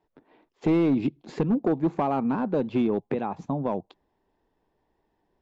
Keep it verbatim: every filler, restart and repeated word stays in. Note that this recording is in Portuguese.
Você nunca ouviu falar nada de Operação Valquíria?